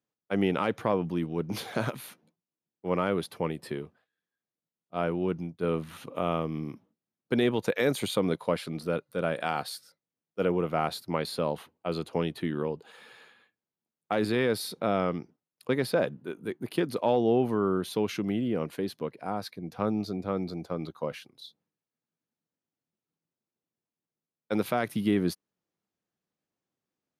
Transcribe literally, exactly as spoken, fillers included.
I mean, I probably wouldn't have when I was twenty-two. I wouldn't have um, been able to answer some of the questions that that I asked, that I would have asked myself as a twenty-two-year-old. Isaiah's, um, like I said, the, the, the kids all over social media on Facebook asking tons and tons and tons of questions. And the fact he gave his